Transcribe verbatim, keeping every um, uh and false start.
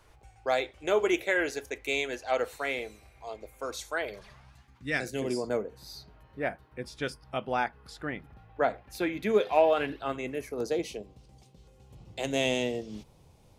right? Nobody cares if the game is out of frame on the first frame. Yeah. Because nobody will notice. Yeah, it's just a black screen. Right. So you do it all on, an, on the initialization, and then